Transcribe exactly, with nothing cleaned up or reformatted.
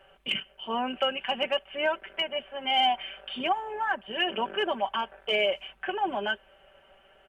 本当に風が強くてですね、気温はじゅうろくどもあって、雲もな